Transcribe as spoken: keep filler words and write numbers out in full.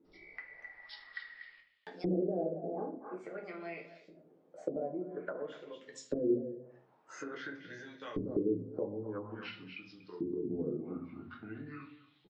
И сегодня мы собрались для того, чтобы представить, совершить презентацию. Самому необычному презентацию.